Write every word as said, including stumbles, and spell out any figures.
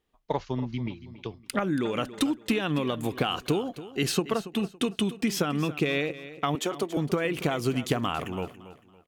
approfondimento. Allora, tutti hanno l'avvocato e soprattutto tutti sanno che a un certo punto è il caso di chiamarlo.